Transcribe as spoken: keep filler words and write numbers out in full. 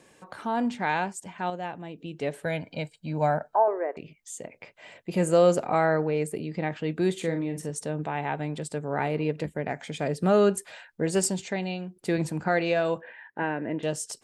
Contrast how that might be different if you are already sick, because those are ways that you can actually boost your immune system by having just a variety of different exercise modes, resistance training, doing some cardio, um, and just